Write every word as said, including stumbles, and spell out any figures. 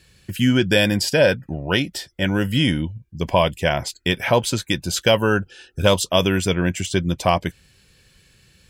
If you would then instead rate and review the podcast, it helps us get discovered. It helps others that are interested in the topic